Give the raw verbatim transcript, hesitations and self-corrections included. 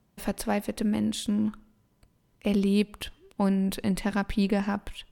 verzweifelte Menschen erlebt und in Therapie gehabt.